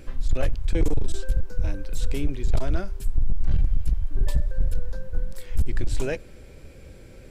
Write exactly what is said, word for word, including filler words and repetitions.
select Tools and Scheme Designer. You can select